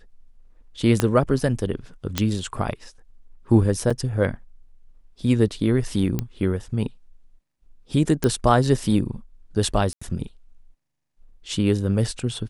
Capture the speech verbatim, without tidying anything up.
She is the representative of Jesus Christ, who has said to her, "He that heareth you heareth me. He that despiseth you despiseth me." She is the mistress of